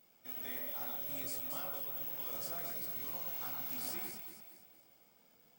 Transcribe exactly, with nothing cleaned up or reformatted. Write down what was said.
al diezmado conjunto de las Águilas, y uno anticipa